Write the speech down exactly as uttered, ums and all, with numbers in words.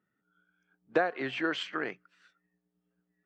That is your strength.